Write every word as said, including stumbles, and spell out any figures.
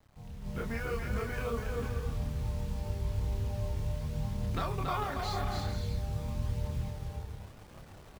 Let me up, let me up. Now the box.